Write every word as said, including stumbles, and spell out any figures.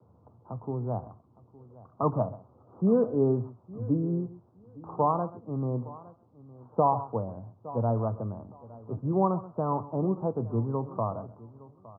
How cool is that? Okay, here is the product image software that I recommend. If you want to sell any type of digital product,